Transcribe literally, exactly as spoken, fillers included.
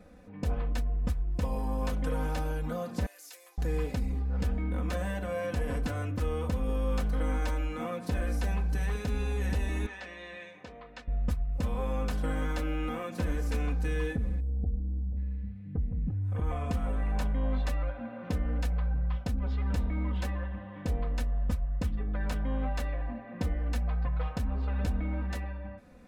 Otra noche sin ti, no me duele tanto. Otra noche sin ti, otra noche sin ti. Oh.